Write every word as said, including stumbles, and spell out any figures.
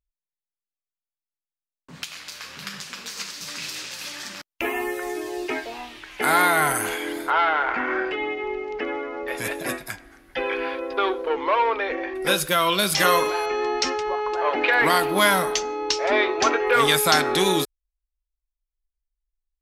Ah. Ah. Super Moon. Let's go, let's go. Okay. Rockwell. Hey, what to do? And yes, I do.